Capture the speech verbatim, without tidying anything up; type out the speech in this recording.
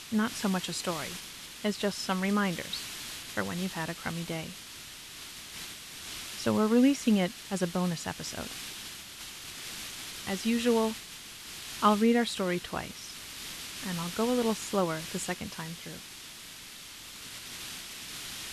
not so much a story as just some reminders for when you've had a crummy day. So we're releasing it as a bonus episode. As usual, I'll read our story twice, and I'll go a little slower the second time through.